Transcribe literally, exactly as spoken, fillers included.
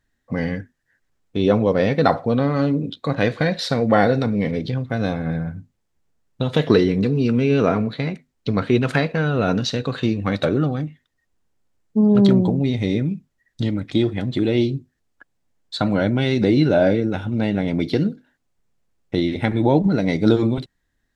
mà thì ông vừa vẽ cái độc của nó có thể phát sau ba đến năm ngày chứ không phải là nó phát liền giống như mấy cái loại ong khác, nhưng mà khi nó phát á, là nó sẽ có khi hoại tử luôn ấy. Ừ. Nói chung cũng nguy hiểm, nhưng mà kêu thì không chịu đi. Xong rồi mới để ý lại là hôm nay là ngày mười chín, thì hai mươi bốn là ngày cái lương của